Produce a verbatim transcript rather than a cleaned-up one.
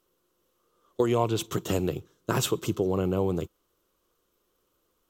Or are y'all just pretending? That's what people want to know when they